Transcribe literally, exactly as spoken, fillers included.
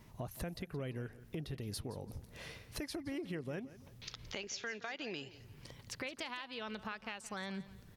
authentic writer in today's world. Thanks for being here, Lynn. Thanks for inviting me. It's great to have you on the podcast, Lynn.